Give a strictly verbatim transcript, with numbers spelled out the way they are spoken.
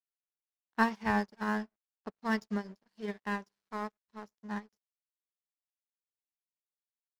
I had an appointment here at half past nine.